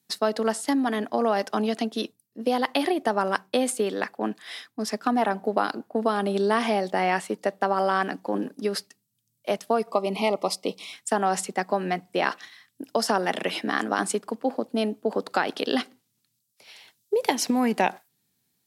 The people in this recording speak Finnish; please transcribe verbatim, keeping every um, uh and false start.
voi tulla semmoinen olo, että on jotenkin vielä eri tavalla esillä, kun, kun se kameran kuva, kuvaa niin läheltä ja sitten tavallaan kun just et voi kovin helposti sanoa sitä kommenttia osalle ryhmään, vaan sitten kun puhut, niin puhut kaikille. Mitäs muita